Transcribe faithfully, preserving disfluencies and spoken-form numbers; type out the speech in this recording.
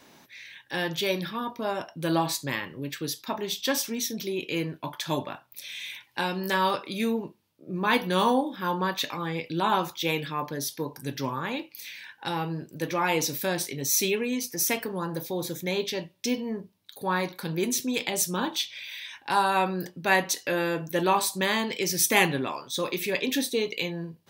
Uh, Jane Harper, The Lost Man, which was published just recently in October. Um, now, you might know how much I love Jane Harper's book, The Dry. Um, The Dry is a first in a series. The second one, The Force of Nature, didn't quite convince me as much. Um, but uh, The Lost Man is a standalone. So if you're interested in